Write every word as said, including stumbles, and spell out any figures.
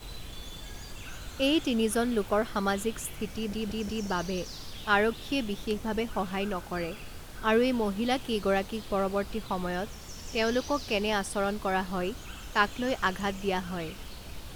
এই তিনিজন লোকৰ সামাজিক স্থিতিৰ বাবে আৰক্ষীয়ে বিশেষভাৱে সহায় নকৰে আৰু এই মহিলা কেইগৰাকীক পৰৱৰ্তী সময়ত তেওঁলোকক কেনে আচৰণ কৰা হয় তাক লৈ আঘাত দিয়া হয়।